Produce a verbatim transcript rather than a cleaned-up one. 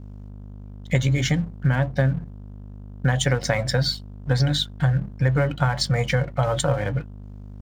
Education, math and natural sciences, business, and liberal arts major are also available.